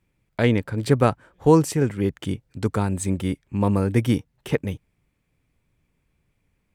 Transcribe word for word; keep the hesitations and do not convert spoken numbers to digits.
ꯑꯩꯅ ꯈꯪꯖꯕ ꯍꯣꯜꯁꯦꯜ ꯔꯦꯠꯀꯤ ꯗꯨꯀꯥꯟꯁꯤꯡꯒꯤ ꯃꯃꯜꯗꯒꯤ ꯈꯦꯠꯅꯩ꯫